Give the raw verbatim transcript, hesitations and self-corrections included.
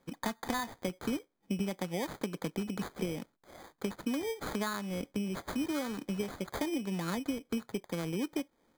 как раз таки для того, чтобы копить быстрее. То есть мы с вами инвестируем, если в ценные бумаги и криптовалюты,